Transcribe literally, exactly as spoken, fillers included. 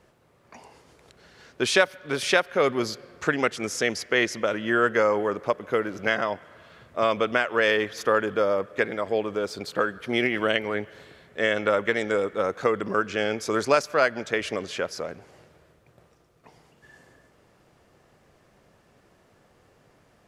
The chef, the chef code was pretty much in the same space about a year ago where the Puppet code is now. Um, but Matt Ray started uh, getting a hold of this and started community wrangling and uh, getting the uh, code to merge in. So there's less fragmentation on the chef side.